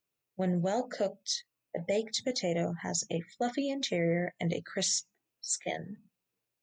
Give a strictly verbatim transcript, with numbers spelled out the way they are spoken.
When well cooked, a baked potato has a fluffy interior and a crisp skin.